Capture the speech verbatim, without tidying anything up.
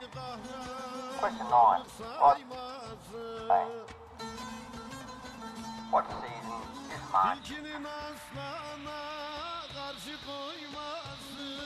Question nine. What? Bang. What season is March?